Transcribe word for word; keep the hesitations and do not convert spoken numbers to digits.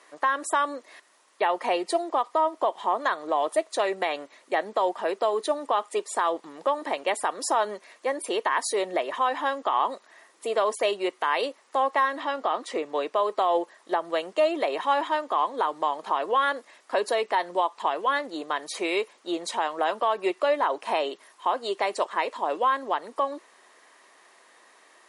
擔心，尤其中國當局可能羅織罪名，引導佢到中國接受唔公平嘅審訊，因此打算離開香港。至到四月底，多間香港傳媒報道，林榮基離開香港流亡台灣。佢最近獲台灣移民署延長兩個月居留期，可以繼續喺台灣揾工。